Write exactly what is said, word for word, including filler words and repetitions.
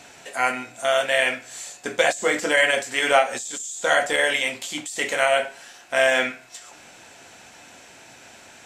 and and um, the best way to learn how to do that is just start early and keep sticking at it. Um,